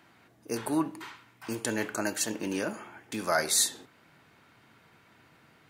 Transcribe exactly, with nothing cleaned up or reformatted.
a good internet connection in your device.